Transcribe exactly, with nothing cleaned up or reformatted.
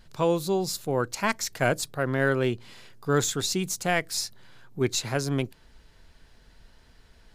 Proposals for tax cuts, primarily gross receipts tax, which hasn't been